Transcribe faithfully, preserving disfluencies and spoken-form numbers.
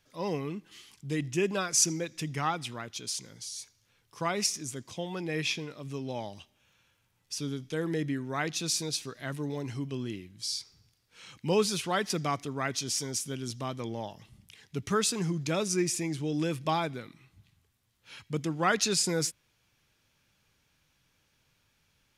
own, they did not submit to God's righteousness. Christ is the culmination of the law, so that there may be righteousness for everyone who believes. Moses writes about the righteousness that is by the law. The person who does these things will live by them. But the righteousness